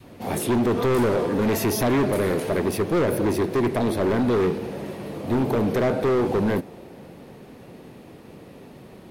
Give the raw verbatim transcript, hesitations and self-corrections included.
haciendo todo lo, lo necesario para, para que se pueda. Fíjese usted que estamos hablando de, de un contrato con una